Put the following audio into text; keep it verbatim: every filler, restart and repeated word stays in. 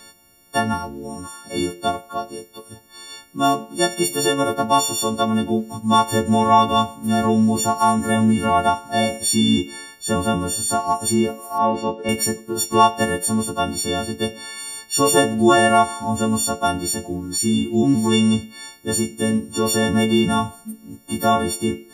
Tämä vuonna ei ole tarkkaa tietoa. Mä jätkistä sen verran, että bassossa on tämmönen kuin Matthew Moraga ja rummuissa Andre Mirada. Si, se on semmosessa si, Also Exet Splatteret semmoisessa bändissä. Ja sitten Jose Guerra on semmoisessa bändissä kuin Si Umwing. Ja sitten Jose Medina, kitaristi.